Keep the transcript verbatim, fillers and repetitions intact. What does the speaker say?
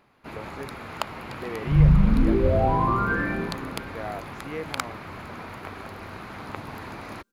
Entonces debería cambiar. O sea, sí hemos